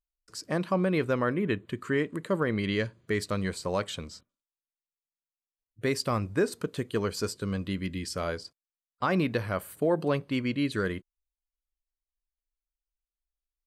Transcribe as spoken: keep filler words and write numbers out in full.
and how many of them are needed to create recovery media based on your selections. Based on this particular system and D V D size, I need to have four blank D V Ds ready